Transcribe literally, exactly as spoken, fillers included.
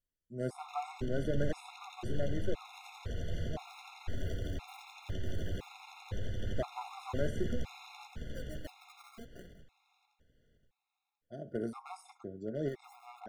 No es, no es, una, es una misa. ¿Doméstico? Ah, pero es doméstico. Yo no dije